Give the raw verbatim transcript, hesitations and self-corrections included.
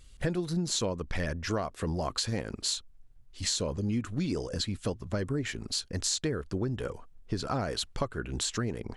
Pendleton saw the pad drop from Locke's hands. He saw the mute wheel as he felt the vibrations and stare at the window, his eyes puckered and straining.